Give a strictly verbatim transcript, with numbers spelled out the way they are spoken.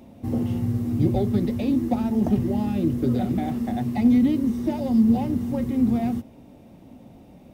You opened eight bottles of wine for them, and you didn't sell them one freaking glass